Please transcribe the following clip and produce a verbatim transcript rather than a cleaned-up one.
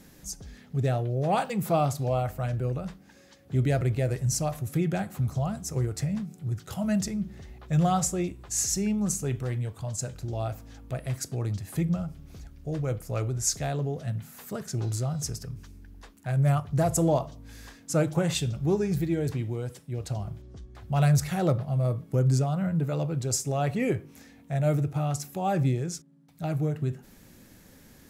With our lightning fast wireframe builder, you'll be able to gather insightful feedback from clients or your team with commenting, and lastly, seamlessly bring your concept to life by exporting to Figma or Webflow with a scalable and flexible design system. And now that's a lot. So question, will these videos be worth your time? My name's Caleb. I'm a web designer and developer just like you. And over the past five years, I've worked with